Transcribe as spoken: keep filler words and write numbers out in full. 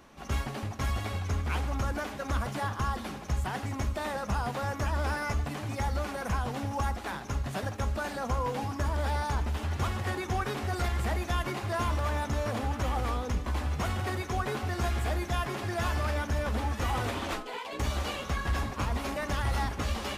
आगमनात माझ्या आली साली तळ भावना किती आलो न राहू आता सल कपल होऊ ना भक्तरी गोडीत लक्झरी गाडीत आलोय आम्ही हुडॉन भक्तरी गोडीत लक्झरी गाडीत आलोय आम्ही हुडॉन आलिंगनाला